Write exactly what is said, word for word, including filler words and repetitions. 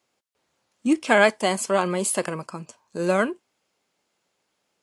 You can write the answer on my Instagram account. Learn?